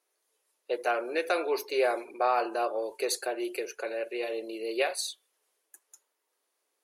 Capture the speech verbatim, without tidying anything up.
Eta honetan guztian ba al dago kezkarik Euskal Herriaren ideiaz?